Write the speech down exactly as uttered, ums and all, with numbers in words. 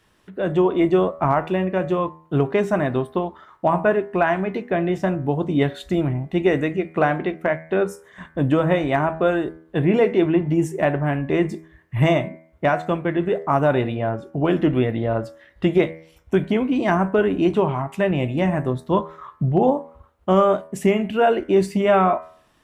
जो ये जो हार्टलैंड का जो लोकेशन है दोस्तों, वहाँ पर क्लाइमेटिक कंडीशन बहुत ही एक्सट्रीम है। ठीक है, देखिए क्लाइमेटिक फैक्टर्स जो है यहाँ पर रिलेटिवली डिसएडवांटेज हैं as comparatively other areas, well to do areas. ठीक है, तो क्योंकि यहाँ पर ये जो हार्टलैंड एरिया है दोस्तों, वो सेंट्रल एशिया